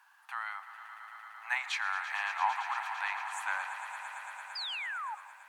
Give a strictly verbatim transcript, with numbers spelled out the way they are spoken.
through nature and all the wonderful things that